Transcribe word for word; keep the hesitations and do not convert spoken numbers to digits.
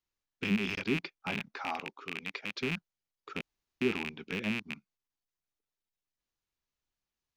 Wenn Erik einen Karo König hätte, könnten wir die Runde beenden.